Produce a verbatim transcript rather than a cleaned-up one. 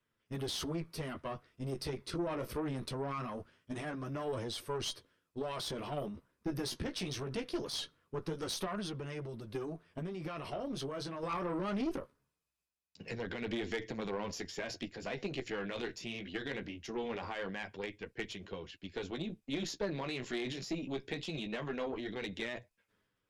and to sweep Tampa, and you take two out of three in Toronto and hand Manoah his first loss at home. This pitching's ridiculous, what the, the starters have been able to do, and then you got Holmes, who hasn't allowed a run either. And they're going to be a victim of their own success, because I think if you're another team, you're going to be drooling to hire Matt Blake, their pitching coach, because when you, you spend money in free agency with pitching, you never know what you're going to get